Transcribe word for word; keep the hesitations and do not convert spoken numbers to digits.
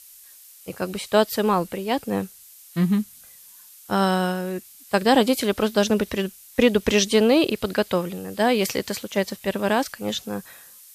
и как бы ситуация малоприятная, угу. тогда родители просто должны быть предупреждены и подготовлены. Да? Если это случается в первый раз, конечно,